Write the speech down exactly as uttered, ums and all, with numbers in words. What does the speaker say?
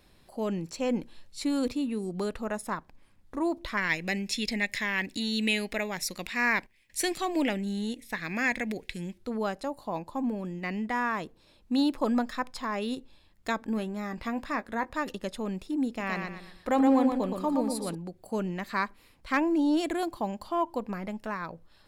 คนเช่นชื่อที่อยู่เบอร์โทรศัพท์รูปถ่ายบัญชีธนาคารอีเมลประวัติสุขภาพซึ่งข้อมูลเหล่านี้สามารถระบุถึงตัวเจ้าของข้อมูลนั้นได้มีผลบังคับใช้กับหน่วยงานทั้งภาครัฐภาคเอกชนที่มีการประมวลผลข้อมูลส่วนบุคคลนะคะทั้งนี้เรื่องของข้อกฎหมายดังกล่าว